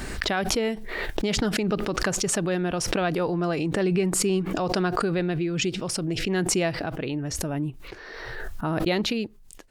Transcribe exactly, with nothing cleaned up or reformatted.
Čaute, v dnešnom Finbot podcaste sa budeme rozprávať o umelej inteligencii, o tom, ako ju vieme využiť v osobných financiách a pri investovaní. Janči,